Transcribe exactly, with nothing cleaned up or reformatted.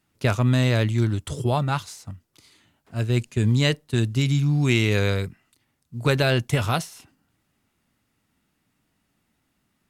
Carmet a lieu le trois mars, avec Miette, Delilou et euh, Guadalteras.